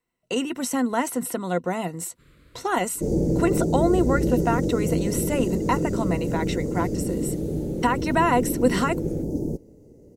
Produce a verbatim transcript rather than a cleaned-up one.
eighty percent less than similar brands. Plus, Quince only works with factories that use safe and ethical manufacturing practices. Pack your bags with high